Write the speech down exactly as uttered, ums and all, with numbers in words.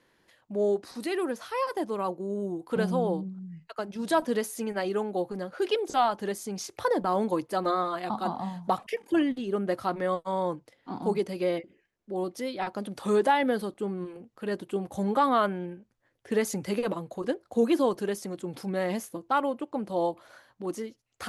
뭐 부재료를 사야 되더라고. 그래서 음. 약간 유자 드레싱이나 이런 거 그냥 흑임자 드레싱 시판에 나온 거 있잖아. 어, 약간 어, 어. 마켓컬리 이런 데 가면 어, 거기 어. 되게 뭐지? 약간 좀 덜 달면서 좀 그래도 좀 건강한 드레싱 되게 많거든? 거기서 드레싱을 좀 구매했어. 따로 조금 더 뭐지?